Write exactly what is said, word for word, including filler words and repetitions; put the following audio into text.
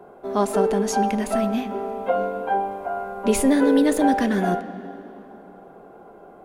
放送をお楽しみくださいね。リスナーの皆様からの